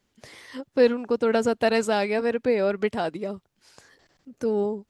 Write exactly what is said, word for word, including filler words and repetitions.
फिर उनको थोड़ा सा तरस आ गया मेरे पे और बिठा दिया। तो